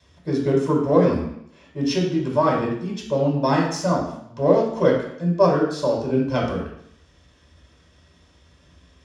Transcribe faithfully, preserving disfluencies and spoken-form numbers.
is good for broiling. It should be divided, each bone by itself, broiled quick and buttered, salted, and peppered.